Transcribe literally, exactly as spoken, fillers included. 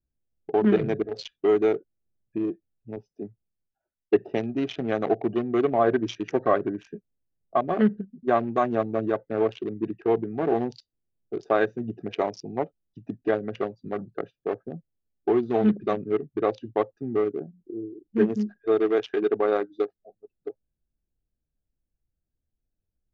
Orada yine Hımm. birazcık böyle bir, nasıl diyeyim, ya, kendi işim, yani, okuduğum bölüm ayrı bir şey, çok ayrı bir şey Hı ama hı. yandan yandan yapmaya başladığım bir iki hobim var. Onun s sayesinde gitme şansım var. Gidip gelme şansım var birkaç defa falan. O yüzden Hı onu hı. planlıyorum. Birazcık baktım böyle, ııı, Hı deniz hı. kıyıları ve şeyleri bayağı güzel.